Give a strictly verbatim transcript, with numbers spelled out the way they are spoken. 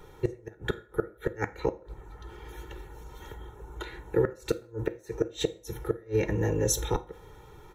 using that dark gray for that color. The rest of them are basically shades of gray, and then this pop